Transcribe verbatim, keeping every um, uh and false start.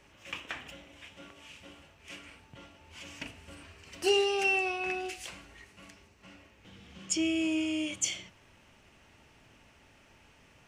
Cicit. Cicit.